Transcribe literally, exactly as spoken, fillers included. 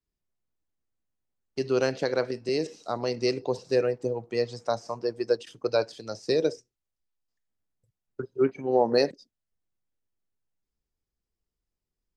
E durante a gravidez, a mãe dele considerou interromper a gestação devido a dificuldades financeiras? No último momento?